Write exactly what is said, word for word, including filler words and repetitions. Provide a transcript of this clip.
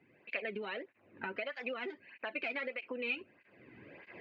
Kak Ina jual. Uh, Kak Ina tak jual, tapi Kak Ina ada beg kuning.